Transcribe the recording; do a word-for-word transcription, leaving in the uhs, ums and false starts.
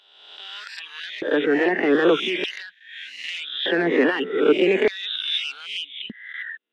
razón de la cadena logística internacional. Esto tiene que ver exclusivamente